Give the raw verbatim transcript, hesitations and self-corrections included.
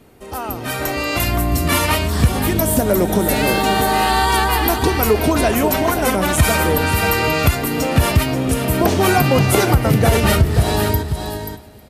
Kina sala lokola yo. Nakoma lokola yo mwana na nzambe. Mokola motema na ngai.